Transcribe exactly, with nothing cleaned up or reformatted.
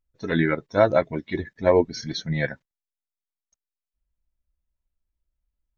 la libertad a cualquier esclavo que se les uniera.